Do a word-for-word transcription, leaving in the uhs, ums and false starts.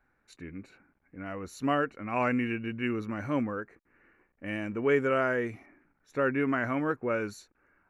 student, and I was smart, and all I needed to do was my homework. And the way that I started doing my homework was